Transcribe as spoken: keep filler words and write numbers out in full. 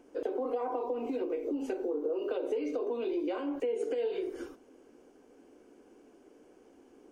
Să curgă apa continuă. Păi cum să curgă? Încălzești, o pui în lighean, te speli